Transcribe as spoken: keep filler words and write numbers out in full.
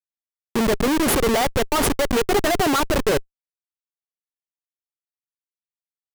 இந்த மின்விசிறில கெப்பாசிட்டர் எத்தனை தடவை மாத்துறது?